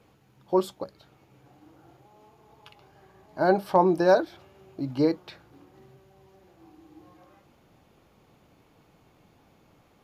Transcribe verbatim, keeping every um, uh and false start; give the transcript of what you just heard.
whole square, and from there we get